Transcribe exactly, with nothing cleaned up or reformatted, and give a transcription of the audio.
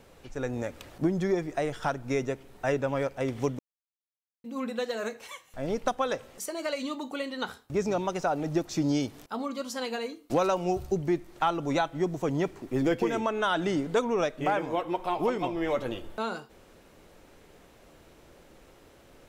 ci lañ nekk buñ jógee fi ay xar géej ak ay dama yor ay vëdd duul di dajale rek ay tappale sénégalais yi ñoo bëgg ku leen di nax gis nga Macky Sall na jëkk si ñii amul jotu sénégalais yi wala mu ubbi àll bu yaatu yóbbu fa ñëpp ku ne mën naa lii déglu rek bàyyi ma wuyu ma mi woote nii